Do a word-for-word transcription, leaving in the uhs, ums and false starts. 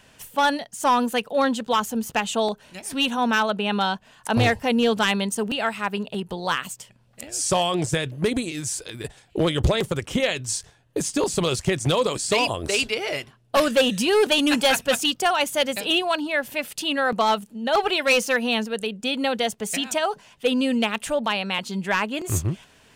fun songs like Orange Blossom Special, yeah. Sweet Home Alabama, America, oh. Neil Diamond. So we are having a blast. Songs that maybe is, well, you're playing for the kids. It's still some of those kids know those songs. They, they did. Oh, they do? They knew Despacito? I said, is anyone here fifteen or above? Nobody raised their hands, but they did know Despacito. Yeah. They knew Natural by Imagine Dragons. Mm-hmm.